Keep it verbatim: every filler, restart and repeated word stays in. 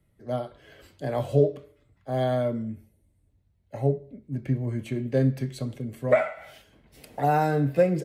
that, and I hope um, I hope the people who tuned in took something from it. And things